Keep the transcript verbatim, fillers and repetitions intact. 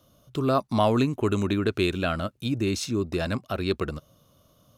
ലോകത്തുള്ള മൗളിങ് കൊടുമുടിയുടെ പേരിലാണ് ഈ ദേശീയോദ്യാനം അറിയപ്പെടുന്നത്.